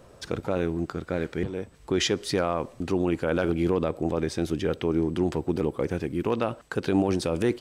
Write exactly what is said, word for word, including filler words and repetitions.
Încărcare, încărcare pe ele, cu excepția drumului care leagă Ghiroda cumva de sensul giratoriu, drum făcut de localitatea Ghiroda, către Moșnița Veche.